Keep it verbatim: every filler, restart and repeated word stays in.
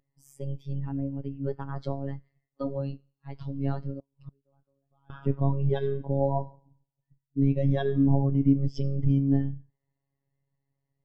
成田係咪我哋如果打咗咧，都會係同樣一條路去到一度？就講因果，你嘅因冇你點成田呢？